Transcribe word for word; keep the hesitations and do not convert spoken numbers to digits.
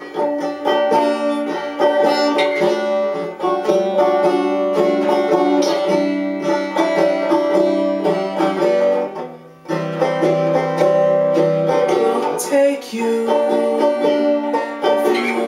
Take you if you